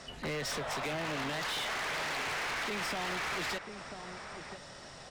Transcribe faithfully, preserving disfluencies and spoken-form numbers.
Yes, it's a game and match. Ding Song is